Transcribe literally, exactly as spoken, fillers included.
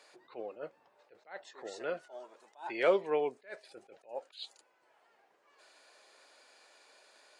corner, the back corner, the overall depth of the box,